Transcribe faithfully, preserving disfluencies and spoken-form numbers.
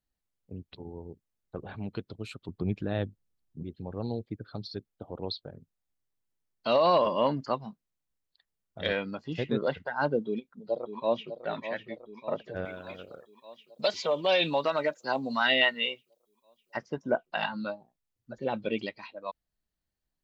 انتوا طب ممكن تخشوا تلتمية لاعب بيتمرنوا في خمسة ست حراس، فاهم؟ اه اه طبعا. انا آه، مفيش حته. مبيبقاش في عدد وليك مدرب خاص وبتاع مش عارف ايه حوارات كده كتير. آه بس والله الموضوع ما جابش همه معايا يعني ايه. حسيت لا يا عم، ما تلعب برجلك احلى بقى.